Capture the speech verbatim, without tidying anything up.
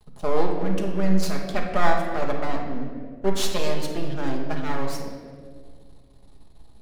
The cold winter winds are kept off by the mountain, which stands behind the house.